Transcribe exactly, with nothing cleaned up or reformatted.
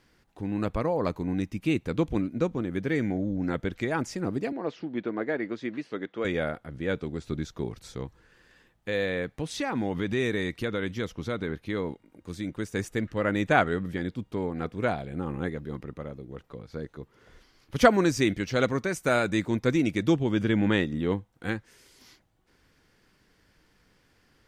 con una parola, con un'etichetta. Dopo, dopo ne vedremo una, perché anzi no, vediamola subito, magari così, visto che tu hai avviato questo discorso. Eh, possiamo vedere, chiedo alla regia, scusate perché io così in questa estemporaneità, perché viene tutto naturale, no? Non è che abbiamo preparato qualcosa, ecco. Facciamo un esempio, cioè la protesta dei contadini, che dopo vedremo meglio, eh?